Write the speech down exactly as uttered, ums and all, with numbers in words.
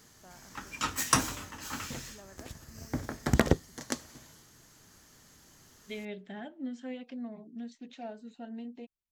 La verdad, De verdad, no sabía que no, no escuchabas usualmente.